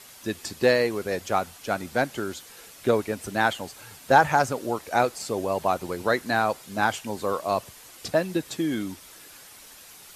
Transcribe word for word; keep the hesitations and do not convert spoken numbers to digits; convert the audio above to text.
did today, where they had John, Johnny Venters go against the Nationals. That hasn't worked out so well, by the way. Right now, Nationals are up ten to two